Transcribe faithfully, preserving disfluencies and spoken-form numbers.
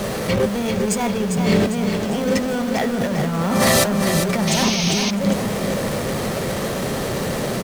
Đối về với gia đình, đối về với tình yêu thương đã luôn ở đó và với cảm giác